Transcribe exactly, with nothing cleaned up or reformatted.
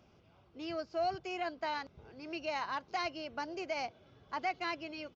ನೀವು ಸೋಲ್ತೀರಂತ ನಿಮಗೆ ಅರ್ಥ ಆಗಿ ಬಂದಿದೆ. ಅದಕ್ಕಾಗಿ ನೀವು